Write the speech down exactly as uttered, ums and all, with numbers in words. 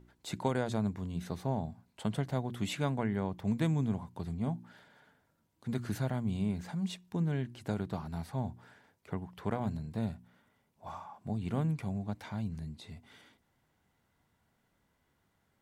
직거래 하자는 분이 있어서 전철 타고 두 시간 걸려 동대문으로 갔거든요. 근데 그 사람이 삼십 분을 기다려도 안 와서 결국 돌아왔는데 와, 뭐 이런 경우가 다 있는지.